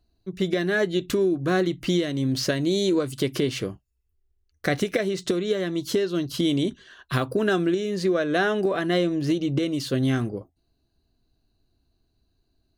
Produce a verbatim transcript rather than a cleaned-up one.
mpiganaji tu bali pia ni msanii wa vichekesho. Katika historia ya michezo nchini, hakuna mlinzi wa lango anayemzidi Dennis Onyango.